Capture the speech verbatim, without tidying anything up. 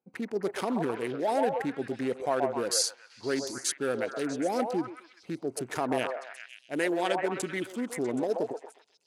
people to come here. They wanted people to be a part of this great experiment. They wanted people to come in, and they wanted them to be fruitful and multiple.